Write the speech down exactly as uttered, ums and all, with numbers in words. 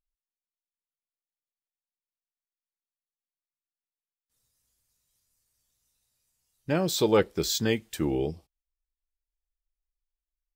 Now select the Snake tool